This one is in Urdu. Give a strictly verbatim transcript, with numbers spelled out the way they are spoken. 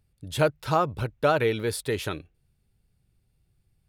Jhatha Bhatta railway station